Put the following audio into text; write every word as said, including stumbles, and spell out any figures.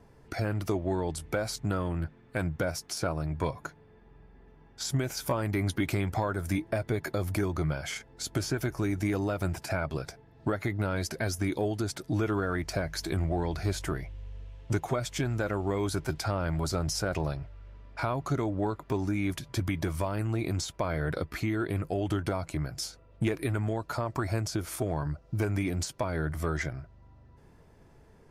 penned the world's best-known and best-selling book. Smith's findings became part of the Epic of Gilgamesh, specifically the eleventh tablet, recognized as the oldest literary text in world history. The question that arose at the time was unsettling. How could a work believed to be divinely inspired appear in older documents, yet in a more comprehensive form than the inspired version?